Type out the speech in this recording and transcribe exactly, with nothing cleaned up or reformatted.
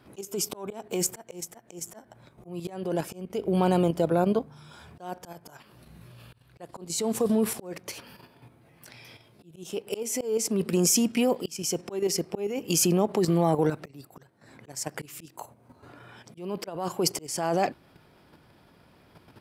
esta historia, esta, esta, esta, humillando a la gente, humanamente hablando, ta, ta, ta. La condición fue muy fuerte. Y dije, ese es mi principio, y si se puede, se puede, y si no, pues no hago la película, la sacrifico. Yo no trabajo estresada.